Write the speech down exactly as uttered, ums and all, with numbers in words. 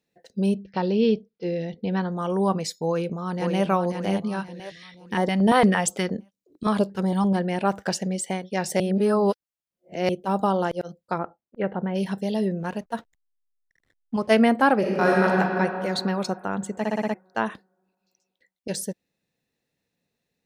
mitkä liittyy nimenomaan luomisvoimaan ja nerouteen ja näiden näennäisten mahdottomien ongelmien ratkaisemiseen ja se ei tavalla, joka, jota me ei ihan vielä ymmärretä. Mutta ei meidän tarvitsekaan ymmärtää kaikkea, jos me osataan sitä käyttää. Jos se